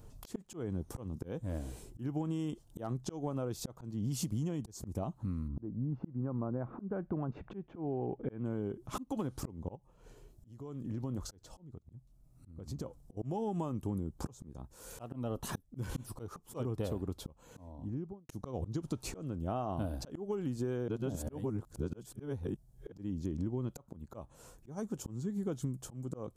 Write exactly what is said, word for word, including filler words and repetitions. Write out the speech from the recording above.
칠조 엔을 풀었는데 네. 일본이 양적 완화를 시작한 지 이십이 년이 됐습니다. 음. 근데 이십이 년 만에 한 달 동안 십칠조 엔을 한꺼번에 푸는 거 이건 일본 역사에 처음이거든요. 그러니까 진짜 어마어마한 돈을 풀었습니다. 다른 나라 다 주가에 흡수할 그렇죠, 때. 그렇죠, 그렇죠. 어. 일본 주가가 언제부터 튀었느냐. 네. 자, 요걸 이제 요걸 애들이 이제 일본을 딱 보니까 야 이거 전 세계가 지금 전부 다